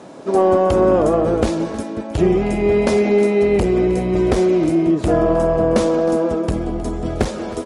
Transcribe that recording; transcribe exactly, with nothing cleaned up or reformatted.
One, Jesus.